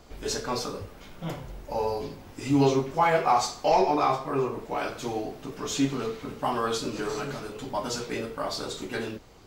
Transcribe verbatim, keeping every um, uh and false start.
is a counselor. Hmm. Um, he was required, as all other aspirants are required, to, to proceed with the, with the primary resident bureau and to participate in the process to get in.